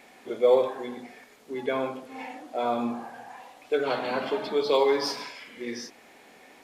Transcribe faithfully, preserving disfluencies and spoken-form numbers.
develop. We we don't. Um, they're not natural to us always. These